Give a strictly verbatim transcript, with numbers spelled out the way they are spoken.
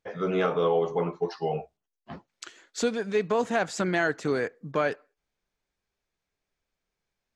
better than the other or was one touch wrong. So they both have some merit to it, but